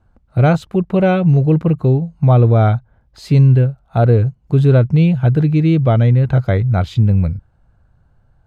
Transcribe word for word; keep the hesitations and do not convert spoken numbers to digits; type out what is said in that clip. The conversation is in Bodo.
राजपुतफोरा मुगलफोरखौ मालवा, सिन्ध आरो गुजरातनि हादोरगिरि बानायनो थाखाय नारसिनदोंमोन।